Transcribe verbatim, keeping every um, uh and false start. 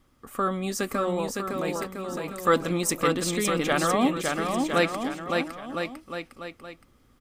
for musical, for musical, like, musical, like for the music industry in general, in general, like, like, like, like, like, like.